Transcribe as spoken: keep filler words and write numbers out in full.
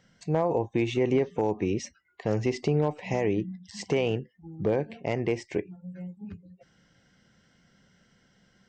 It's now officially a four-piece, consisting of Harry, Stein, Burke and Destry.